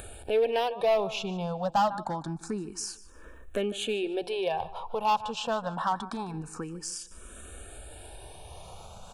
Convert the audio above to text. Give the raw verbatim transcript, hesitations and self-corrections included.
They would not go, she knew, without the golden fleece. Then she, Medea, would have to show them how to gain the fleece.